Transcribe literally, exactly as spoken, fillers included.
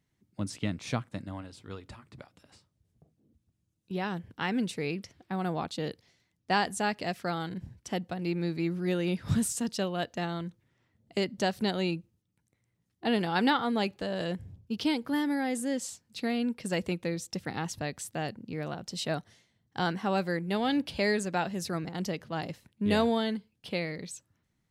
once again, shocked that no one has really talked about this. Yeah, I'm intrigued. I want to watch it. That Zac Efron Ted Bundy movie really was such a letdown. It definitely, I don't know. I'm not on like the, you can't glamorize this train, because I think there's different aspects that you're allowed to show. Um, however, no one cares about his romantic life. No yeah. one cares.